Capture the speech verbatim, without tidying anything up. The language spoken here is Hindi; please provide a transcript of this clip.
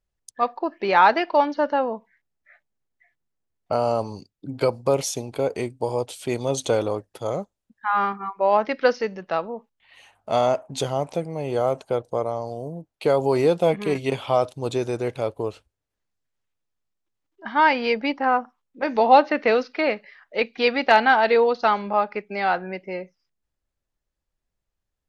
आपको याद है कौन सा था वो? अम, गब्बर सिंह का एक बहुत फेमस डायलॉग था। हाँ हाँ, बहुत ही प्रसिद्ध था वो। आ, जहां तक मैं याद कर पा रहा हूँ, क्या वो ये था कि हम्म। ये हाथ मुझे दे दे ठाकुर। हाँ, ये भी था। भाई बहुत से थे उसके। एक ये भी था ना, अरे ओ सांभा कितने आदमी थे।